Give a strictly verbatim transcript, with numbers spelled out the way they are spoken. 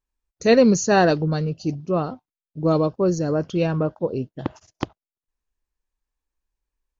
Teri musaala gumanyikiddwa gw'abakozi abatuyambako eka.